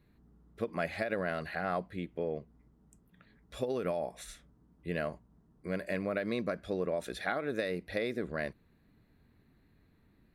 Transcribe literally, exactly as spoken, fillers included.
put my head around how people pull it off, you know. When, and what I mean by pull it off is how do they pay the rent